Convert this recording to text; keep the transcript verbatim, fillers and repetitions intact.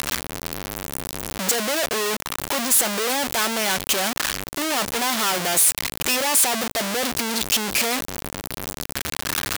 ਜਦੋਂ ਉਹ ਕੁੱਝ ਸੰਭਲਿਆ ਤਾਂ ਮੈਂ ਆਖਿਆ, ਤੂੰ ਆਪਣਾ ਹਾਲ ਦੱਸ, ਤੇਰਾ ਸਭ ਟੱਬਰ ਠੀਕ ਹੈ?